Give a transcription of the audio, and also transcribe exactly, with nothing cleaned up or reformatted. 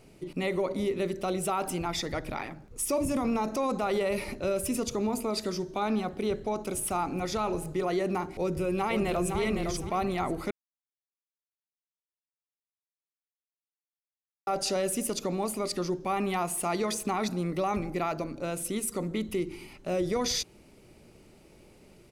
nego i revitalizaciji našega kraja. S obzirom na to da je Sisačko-moslavačka županija prije potresa nažalost bila jedna od najnerazvijenijih županija u Hrvatskoj, da će Sisačko-moslavačka županija sa još snažnijim glavnim gradom Siskom biti još